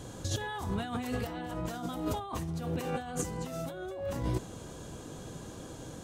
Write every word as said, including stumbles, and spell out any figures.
Chão é um regato, é uma morte, é um pedaço de pão.